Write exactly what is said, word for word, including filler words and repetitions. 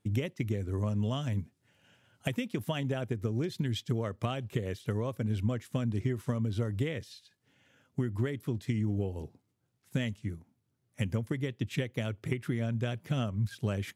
get-together online. I think you'll find out that the listeners to our podcast are often as much fun to hear from as our guests. We're grateful to you all. Thank you. And don't forget to check out patreon.com slash